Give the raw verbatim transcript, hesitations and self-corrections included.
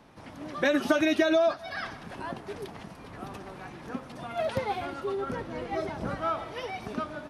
Bene, scusate Chiello!